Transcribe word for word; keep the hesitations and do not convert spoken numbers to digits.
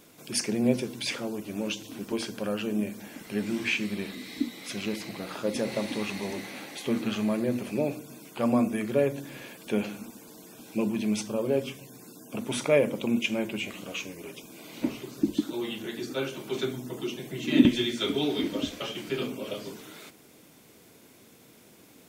искоренять эту психологию, может, и после поражения в предыдущей игре с Ижевском, хотя там тоже было столько же моментов, но команда играет, это мы будем исправлять, пропуская, а потом начинает очень хорошо играть. Психологи игроки сказали, что после двух пропущенных мячей они взялись за голову и пошли вперед по разу.